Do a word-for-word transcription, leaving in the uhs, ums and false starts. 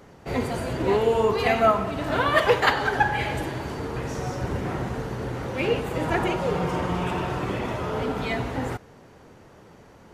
Oh, camera. Wait, it's not taking. Thank you.